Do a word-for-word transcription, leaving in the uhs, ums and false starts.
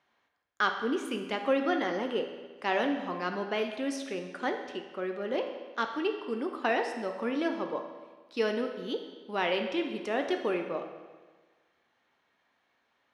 আপুনি চিন্তা কৰিব নালাগে কাৰণ ভঙা মোবাইলটোৰ স্ক্ৰীণখন ঠিক কৰিবলৈ আপুনি কোনো খৰচ নকৰিলেও হ'ব কিয়নো ই ৱাৰেণ্টিৰ ভিতৰতে পৰিব।